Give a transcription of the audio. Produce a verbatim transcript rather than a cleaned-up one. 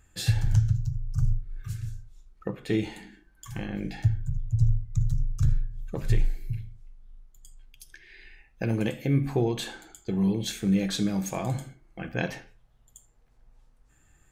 property and property. Then I'm going to import the rules from the X M L file like that.